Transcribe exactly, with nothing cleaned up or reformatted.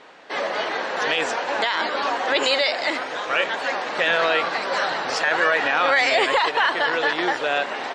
It's amazing. Yeah, we need it. Right? Kind of like, just have it right now. Right. I mean, I, could, I could really use that.